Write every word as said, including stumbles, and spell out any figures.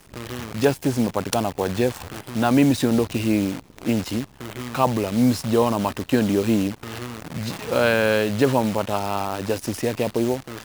Mm-hmm. Justice imepatikana kwa Jeff. Mm-hmm. Na mimi siondoki hii inchi. Mm-hmm. Kabla mimi sijaona matukio ndio hii. Mm-hmm. Uh, Jeff amepata justice yake hapo hivyo. Mm-hmm.